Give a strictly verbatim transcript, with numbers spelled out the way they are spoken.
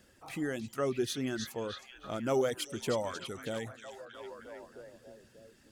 here and throw this in for uh, no extra charge, okay?